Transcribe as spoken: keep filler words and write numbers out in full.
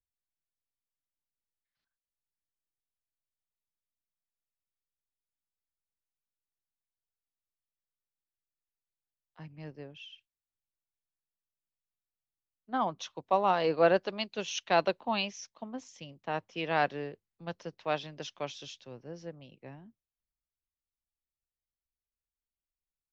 Ai, meu Deus. Não, desculpa lá. e Agora também estou chocada com isso. Como assim? Está a tirar eh, uma tatuagem das costas todas, amiga?